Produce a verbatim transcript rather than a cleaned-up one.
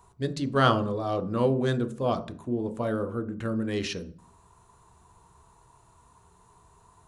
Minty Brown allowed no wind of thought to cool the fire of her determination.